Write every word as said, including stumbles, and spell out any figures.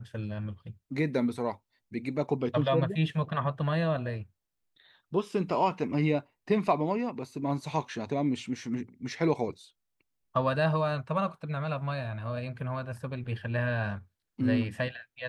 في الملوخية. جدا بصراحه. بتجيب بقى طب كوبايتين لو شوربه. مفيش ممكن احط مية ولا ايه؟ بص انت اه تم- هي تنفع بميه، بس ما انصحكش، هتبقى مش مش مش, مش حلوه خالص. هو ده هو طب انا كنت بنعملها بمية، يعني هو يمكن هو ده السبب اللي بيخليها زي امم. سايلة